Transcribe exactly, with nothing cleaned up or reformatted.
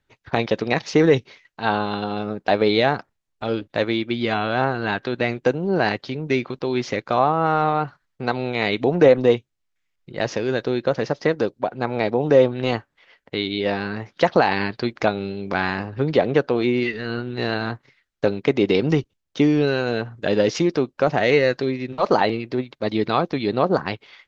Khoan cho tôi ngắt xíu đi. à, tại vì á ừ tại vì bây giờ á là tôi đang tính là chuyến đi của tôi sẽ có năm ngày bốn đêm đi. Giả sử là tôi có thể sắp xếp được năm ngày bốn đêm nha, thì à, chắc là tôi cần bà hướng dẫn cho tôi ờ, ờ, từng cái địa điểm đi, chứ ờ, đợi đợi xíu tôi có thể ờ, tôi nốt lại, tôi bà vừa nói tôi vừa nốt lại